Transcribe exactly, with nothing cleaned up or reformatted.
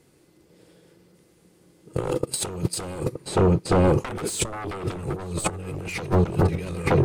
Uh, so it's uh, so it's uh, a bit smaller than it was when I initially put it together.